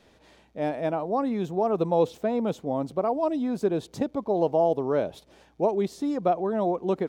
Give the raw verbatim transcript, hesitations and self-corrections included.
And, and I want to use one of the most famous ones, but I want to use it as typical of all the rest. What we see about, we're going to look at